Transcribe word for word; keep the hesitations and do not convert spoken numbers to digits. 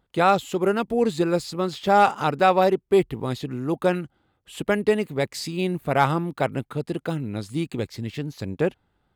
کیٛاہ سُبرنا پوٗر ضلعس مَنٛز چھا ارداہ وُہُر پیٚٹھؠ وٲنٛسہِ لوکَن سٕپُٹنِک ویکسیٖن فراہم کرنہٕ خٲطرٕ کانٛہہ نزدیٖک ویکسِنیشن سینٹر؟